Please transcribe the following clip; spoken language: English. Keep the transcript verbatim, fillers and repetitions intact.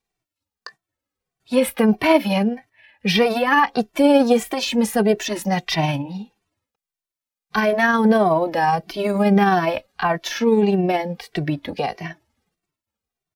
Jestem pewien, że ja i ty jesteśmy sobie przeznaczeni. I now know that you and I are truly meant to be together.